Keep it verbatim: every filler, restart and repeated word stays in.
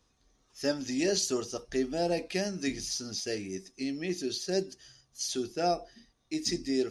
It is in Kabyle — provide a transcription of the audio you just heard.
Tamedyazt ur teqqim ara kan deg tsensellit imi tusa-d tsuta i tt-id-ireffqen.